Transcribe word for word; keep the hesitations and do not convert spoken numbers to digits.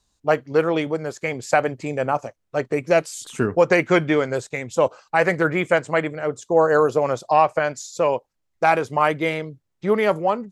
like literally win this game seventeen to nothing. Like they, that's true. What they could do in this game. So I think their defense might even outscore Arizona's offense. So that is my game. Do you only have one